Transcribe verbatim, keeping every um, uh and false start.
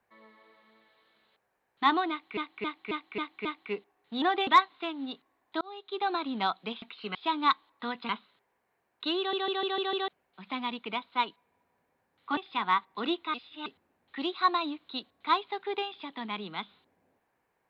まもなく二の出番線に当駅止まりの列車が到着。黄色いろいろいろいろいろお下がりください。この列車は折り返し栗浜行き快速電車となります。